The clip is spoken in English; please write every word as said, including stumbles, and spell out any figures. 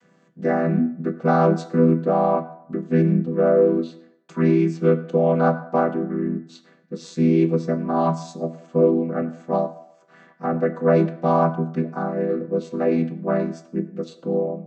Then the clouds grew dark, the wind rose, trees were torn up by the roots, the sea was a mass of foam and froth, and a great part of the isle was laid waste with the storm.